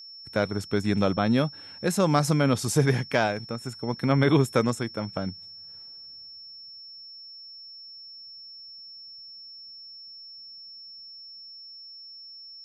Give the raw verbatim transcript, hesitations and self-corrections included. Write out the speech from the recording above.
estar después yendo al baño. Eso más o menos sucede acá, entonces como que no me gusta, no soy tan fan.